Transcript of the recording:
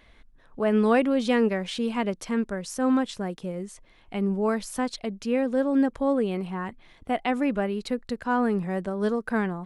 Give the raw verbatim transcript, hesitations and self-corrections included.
When Lloyd was younger, she had a temper so much like his, and wore such a dear little Napoleon hat that everybody took to calling her the Little Colonel.